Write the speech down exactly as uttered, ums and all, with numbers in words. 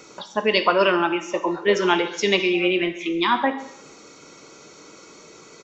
far sapere qualora non avesse compreso una lezione che gli veniva insegnata